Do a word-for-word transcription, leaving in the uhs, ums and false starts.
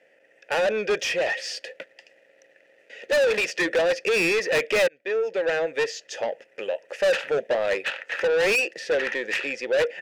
And a chest. Now what we need to do, guys, is, again, build around this top block. First of all, by three, so we do this easy way.